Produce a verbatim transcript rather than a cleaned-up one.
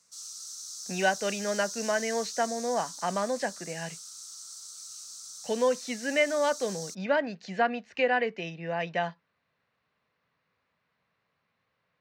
鶏の鳴く真似をした者は天の弱である。この蹄の跡の岩に刻みつけられている間、